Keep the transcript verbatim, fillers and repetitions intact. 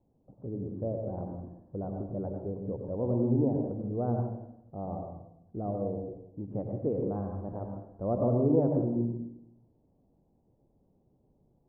ก็จะหยุดแทรกตามเวลาคุยกันหลังเกมจบแต่ว่าวันนี้เนี่ยพอดีว่าเอ่อเรามีแขกพิเศษมานะครับแต่ว่าตอนนี้เนี่ยคุณ